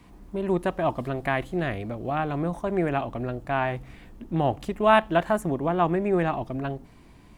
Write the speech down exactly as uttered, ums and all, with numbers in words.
ไม่รู้จะไปออกกำลังกายที่ไหนแบบว่าเราไม่ค่อยมีเวลาออกกำลังกายหมอคิดว่าแล้วถ้าสมมติว่าเราไม่มีเวลาออกกำลัง